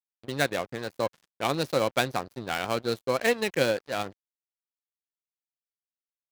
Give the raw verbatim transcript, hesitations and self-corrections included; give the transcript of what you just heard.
兵在聊天的时候，然后那时候有班长进来，然后就说：“哎，那个呃，